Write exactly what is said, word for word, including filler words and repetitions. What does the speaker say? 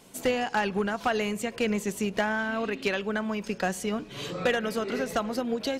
alguna falencia que necesita o requiere alguna modificación, pero nosotros estamos a mucha